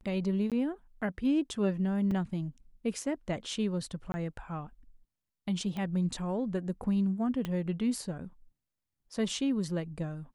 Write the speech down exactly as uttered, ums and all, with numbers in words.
Gay Olivia appeared to have known nothing except that she was to play a part, and she had been told that the Queen wanted her to do so, so she was let go.